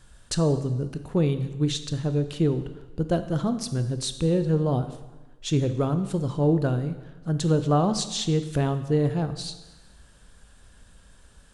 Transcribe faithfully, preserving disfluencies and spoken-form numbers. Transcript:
told them that the queen had wished to have her killed, but that the huntsman had spared her life. She had run for the whole day, until at last she had found their house.